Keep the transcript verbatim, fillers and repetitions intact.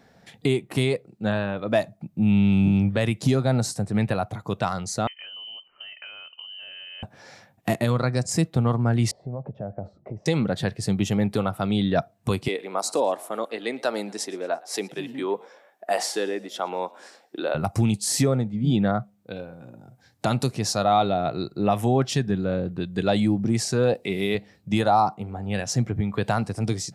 e che, eh, vabbè, mh, Barry Keoghan sostanzialmente la tracotanza. È, è un ragazzetto normalissimo che, cerca, che sembra cerchi semplicemente una famiglia, poiché è rimasto orfano, e lentamente si rivela sempre di più essere, diciamo, la, la punizione divina, eh, tanto che sarà la, la voce del, de, della hubris, e dirà in maniera sempre più inquietante, tanto che si